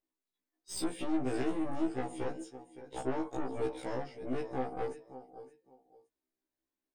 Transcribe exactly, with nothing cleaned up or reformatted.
Ce film réunit en fait trois courts-métrages mettant en